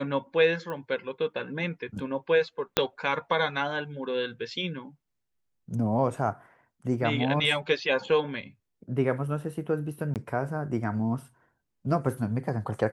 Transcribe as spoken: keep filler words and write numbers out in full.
no puedes romperlo totalmente. Tú no puedes por tocar para nada el muro del vecino, No, o sea, ni, ni digamos, aunque se asome. digamos, no sé si tú has visto en mi casa, digamos, no, pues no en mi casa, en cualquier